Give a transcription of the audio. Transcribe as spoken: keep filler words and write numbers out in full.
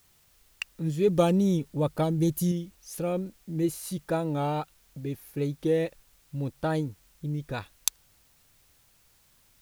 Nzue bani wakam beti sram me sikanga be fleike mutai inika.